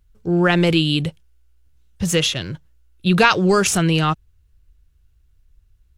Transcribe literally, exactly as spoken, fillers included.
remedied position. You got worse on the offense.